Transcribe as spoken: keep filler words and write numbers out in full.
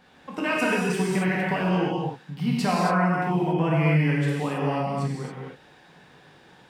But the Nets I did this weekend, I got to play a little guitar around the pool with my buddy Andy. I just play a lot of music with.